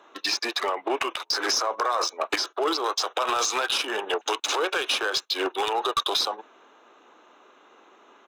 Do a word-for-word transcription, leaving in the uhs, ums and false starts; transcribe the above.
действительно будут целесообразно использоваться по назначению. Вот в этой части много кто сомневается.